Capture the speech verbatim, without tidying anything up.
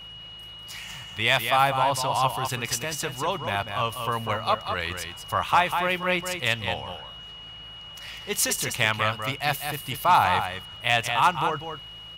The F five also offers an extensive roadmap of firmware upgrades for high frame rates and more. Its sister camera, the F fifty-five, adds onboard